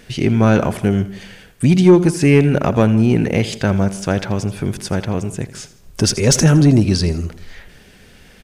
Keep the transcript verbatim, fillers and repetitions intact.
Ich eben mal auf einem Video gesehen, aber nie in echt, damals zweitausendfünf, zweitausendsechs. Das erste haben Sie nie gesehen?